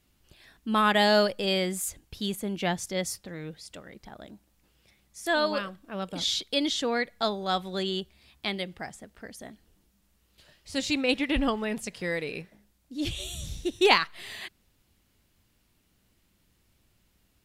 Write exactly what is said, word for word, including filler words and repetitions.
Motto is peace and justice through storytelling. So, oh, wow. I love that. Sh- in short, a lovely and impressive person. So she majored in Homeland Security. Yeah.